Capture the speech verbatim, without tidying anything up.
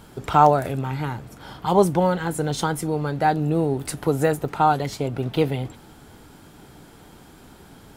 The power in my hands. I was born as an Ashanti woman that knew to possess the power that she had been given.